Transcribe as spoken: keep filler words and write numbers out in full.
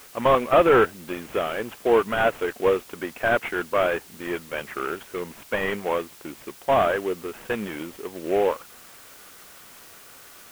Among other designs, Port Massac was to be captured by the adventurers, whom Spain was to supply with the sinews of war.